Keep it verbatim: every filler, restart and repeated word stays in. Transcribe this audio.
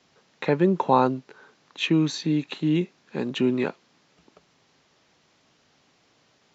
Kevin Kwan Chew Swee Kee and June Yap